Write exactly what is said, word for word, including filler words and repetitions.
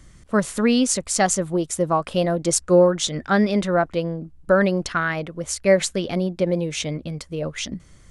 For three successive weeks, the volcano disgorged an uninterrupted burning tide with scarcely any diminution into the ocean.